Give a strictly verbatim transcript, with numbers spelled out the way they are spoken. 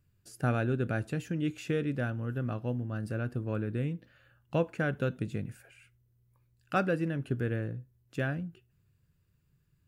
تولد بچهشون یک شعری در مورد مقام و منزلت والدین قاب کرد داد به جنیفر. قبل از اینم که بره جنگ